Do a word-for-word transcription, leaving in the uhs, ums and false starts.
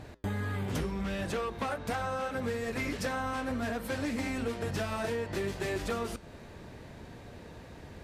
झूमे जो पठान मेरी जान महफिल ही लुट जाए, दे दे जो